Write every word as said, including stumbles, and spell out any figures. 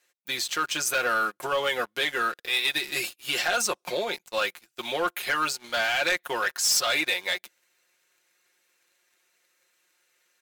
these churches that are growing or bigger, it, it, it, he has a point. Like, the more charismatic or exciting, like,